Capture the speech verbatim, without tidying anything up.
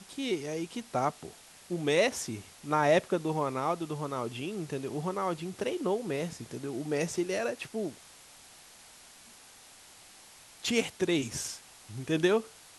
que, aí que tá, pô. O Messi, na época do Ronaldo, do Ronaldinho, entendeu? O Ronaldinho treinou o Messi, entendeu? O Messi, ele era, tipo... Tier três, entendeu?